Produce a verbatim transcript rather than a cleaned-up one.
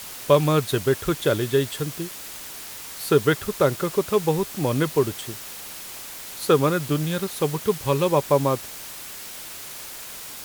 ବାପା ମାଆ ଯେବେଠୁ ଚାଲିଯାଇଛନ୍ତି, ସେବେଠୁ ତାଙ୍କ କଥା ବହୁତ ମନେ ପଡ଼ୁଛି । ସେମାନେ ଦୁନିଆର ସବୁଠୁ ଭଲ ବାପାମାଆ ।